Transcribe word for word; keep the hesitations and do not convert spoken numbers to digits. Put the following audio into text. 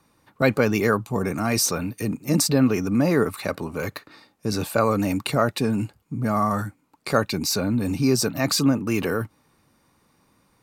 right by the airport in Iceland. And incidentally, the mayor of Keflavik is a fellow named Kjartan Mar Kjartansson, and he is an excellent leader.